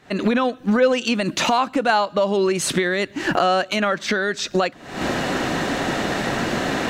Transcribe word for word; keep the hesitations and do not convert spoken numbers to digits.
And we don't really even talk about the Holy Spirit uh, in our church like